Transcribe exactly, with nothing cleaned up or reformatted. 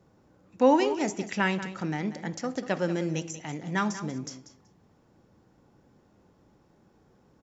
Boeing has declined to comment until the government makes an announcement.